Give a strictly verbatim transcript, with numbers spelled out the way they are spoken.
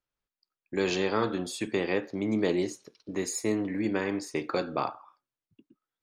Le gérant d'une supérette minimaliste dessine lui-même ses codes barres.